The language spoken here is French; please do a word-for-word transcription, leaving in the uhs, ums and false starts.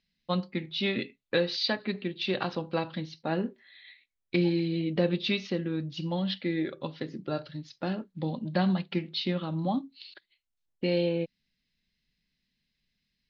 Différentes cultures, euh, chaque culture a son plat principal. Et d'habitude, c'est le dimanche que on fait ce plat principal. Bon, dans ma culture à moi, c'est